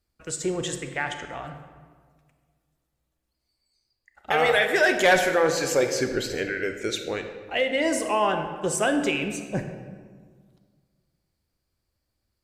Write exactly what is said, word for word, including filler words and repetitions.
this team, which is the Gastrodon. I mean, I feel like Gastrodon is just like super standard at this point. It is on the Sun teams.